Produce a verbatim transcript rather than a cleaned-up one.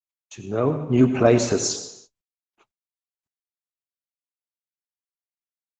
to know new places.